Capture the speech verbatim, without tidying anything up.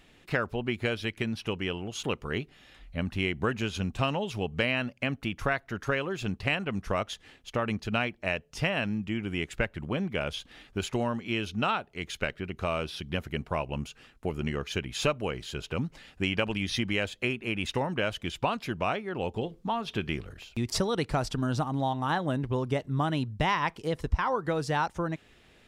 Careful because it can still be a little slippery. M T A Bridges and Tunnels will ban empty tractor trailers and tandem trucks starting tonight at ten due to the expected wind gusts. The storm is not expected to cause significant problems for the New York City subway system. The W C B S eight eighty Storm Desk is sponsored by your local Mazda dealers. Utility customers on Long Island will get money back if the power goes out for an